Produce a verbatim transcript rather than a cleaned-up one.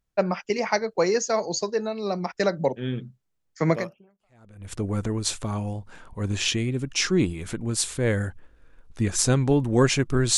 لمحت لي حاجه كويسه قصاد ان انا لمحت لك برضه. امم فما كانش cabin if the weather was foul, or the shade of a tree if it was fair. The assembled worshippers